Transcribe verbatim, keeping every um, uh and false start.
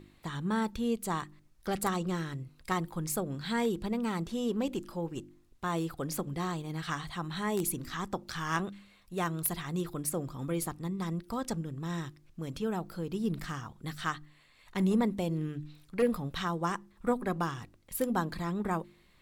สามารถที่จะกระจายงานการขนส่งให้พนักงานที่ไม่ติดโควิดไปขนส่งได้นะคะทำให้สินค้าตกค้างยังสถานีขนส่งของบริษัทนั้นๆก็จำนวนมากเหมือนที่เราเคยได้ยินข่าวนะคะอันนี้มันเป็นเรื่องของภาวะโรคระบาดซึ่งบางครั้งเรา